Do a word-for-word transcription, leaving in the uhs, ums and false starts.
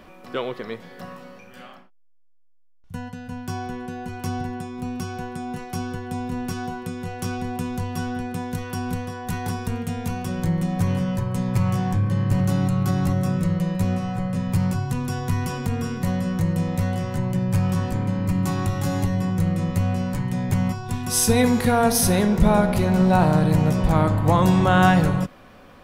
Don't look at me. Same car, same parking lot in the park one mile.